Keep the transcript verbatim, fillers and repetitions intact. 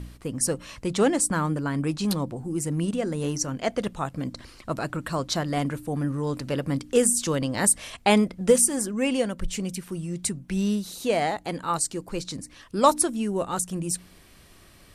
things. So they join us now on the line, Reggie Ngcobo, who is a media liaison at the Department of Agriculture, Land Reform and Rural Development, is joining us. And this is really an opportunity for you to be here and ask your questions. Lots of you were asking these